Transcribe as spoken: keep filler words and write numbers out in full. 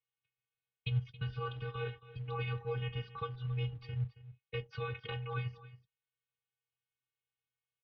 Insbesondere die neue Rolle des Konsumenten erzeugt ein neues